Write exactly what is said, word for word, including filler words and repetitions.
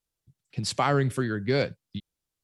conspiring for your good.